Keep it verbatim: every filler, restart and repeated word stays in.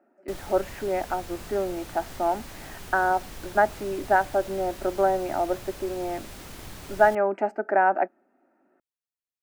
zhoršuje a zosilňuje časom a značí zásadné problémy alebo respektíve za ňou častokrát, ak